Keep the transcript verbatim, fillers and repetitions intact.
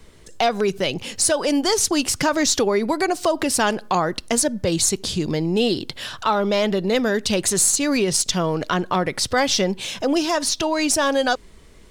everything. So in this week's cover story, we're going to focus on art as a basic human need. Our Amanda Nimmer takes a serious tone on art expression, and we have stories on an